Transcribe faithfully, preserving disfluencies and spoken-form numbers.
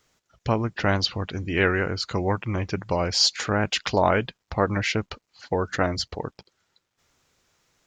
Public transport in the area is coordinated by Strathclyde Partnership for Transport.